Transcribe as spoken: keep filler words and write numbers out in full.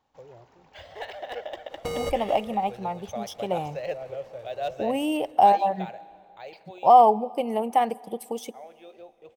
ممكن أبقى آجي معاكِ ما عنديش مشكلة يعني. و آمم، آه، وممكن لو أنتِ عندِك خطوط في وشِك